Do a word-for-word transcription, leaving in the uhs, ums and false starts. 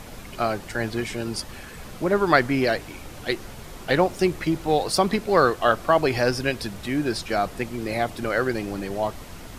uh, transitions, whatever it might be. I, I, I don't think people. Some people are, are probably hesitant to do this job, thinking they have to know everything when they walk